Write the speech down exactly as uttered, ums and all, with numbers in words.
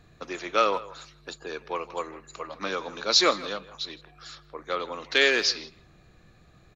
notificado este, por, por, por los medios de comunicación, digamos, sí, porque hablo con ustedes y,